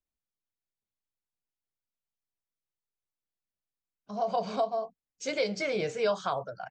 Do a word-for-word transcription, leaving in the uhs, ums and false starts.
哦，其实连距离也是有好的啦，